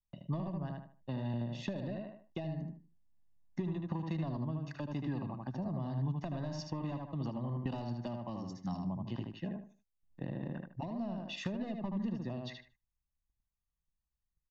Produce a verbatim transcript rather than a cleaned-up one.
Normal e, şöyle yani günlük protein alımıma dikkat ediyorum hakikaten ama yani muhtemelen spor yaptığım zaman onun birazcık daha fazlasını almam gerekiyor. E, Valla şöyle yapabiliriz ya açık.